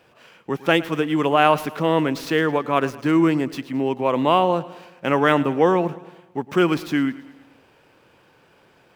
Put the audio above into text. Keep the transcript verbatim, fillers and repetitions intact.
We're thankful that you would allow us to come and share what God is doing in Chiquimula, Guatemala, and around the world. We're privileged to